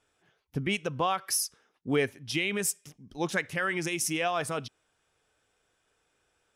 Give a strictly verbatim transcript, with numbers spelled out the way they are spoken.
to beat the Bucks with Jameis, looks like tearing his A C L. I saw